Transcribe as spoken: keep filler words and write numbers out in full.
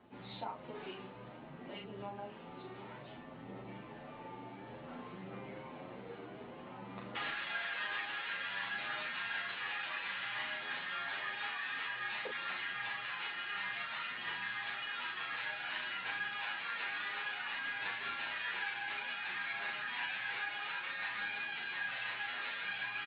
shop cookie, ladies on it.